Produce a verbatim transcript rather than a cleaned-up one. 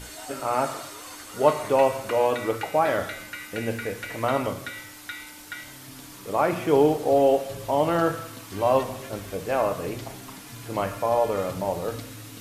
Ask, what doth God require in the fifth commandment? That I show all honour, love and fidelity to my father and mother,